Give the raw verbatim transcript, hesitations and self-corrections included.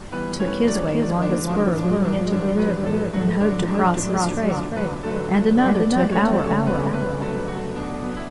took his way along the spur leading into the river and hoped to cross his trail, and another took our hour.